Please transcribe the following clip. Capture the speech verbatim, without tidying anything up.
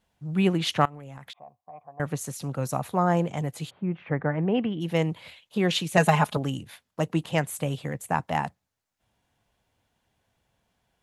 really strong reaction, right? Her nervous system goes offline and it's a huge trigger. And maybe even he or she says, I have to leave. Like, we can't stay here. It's that bad.